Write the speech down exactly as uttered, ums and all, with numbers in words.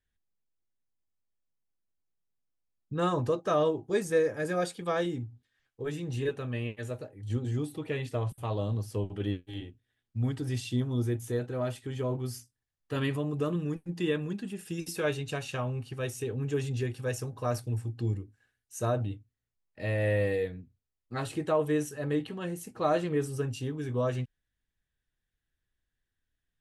Não, total. Pois é, mas eu acho que vai. Hoje em dia também, exata, ju- justo o que a gente estava falando sobre muitos estímulos, etcétera. Eu acho que os jogos também vão mudando muito e é muito difícil a gente achar um que vai ser, um de hoje em dia que vai ser um clássico no futuro, sabe? É, acho que talvez é meio que uma reciclagem mesmo dos antigos, igual a gente